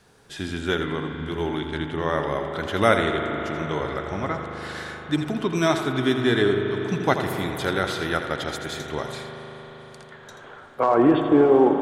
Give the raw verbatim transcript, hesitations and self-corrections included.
sesizărilor Biroului Teritorial al Cancelariei Republicii Moldova de la Comrat. Din punctul dumneavoastră de vedere, cum poate fi înțeleasă, iată, această situație? Este